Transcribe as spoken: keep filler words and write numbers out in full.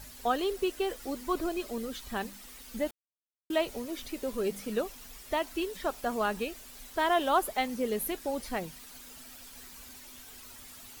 অলিম্পিকের উদ্বোধনী অনুষ্ঠান, যা জুলাই অনুষ্ঠিত হয়েছিল, তার তিন সপ্তাহ আগে তারা লস অ্যাঞ্জেলেসে পৌঁছায়।